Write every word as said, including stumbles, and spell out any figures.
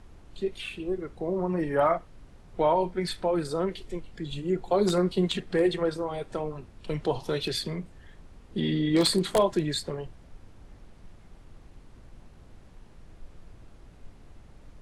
o que, que chega, como manejar, qual o principal exame que tem que pedir, qual exame que a gente pede, mas não é tão, tão importante assim. E eu sinto falta disso também.